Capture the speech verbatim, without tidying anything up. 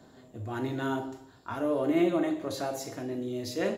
বাণীনাথ আরও অনেক অনেক প্রসাদ সেখানে নিয়ে এসে